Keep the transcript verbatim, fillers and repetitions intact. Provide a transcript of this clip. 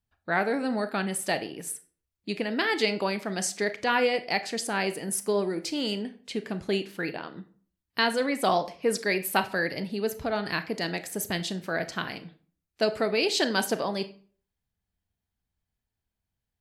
rather than work on his studies. You can imagine going from a strict diet, exercise, and school routine to complete freedom. As a result, his grades suffered and he was put on academic suspension for a time. Though probation must have only